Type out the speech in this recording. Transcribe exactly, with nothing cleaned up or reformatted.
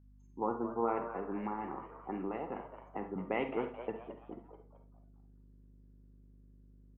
was employed as a miner and later as a baker's assistant.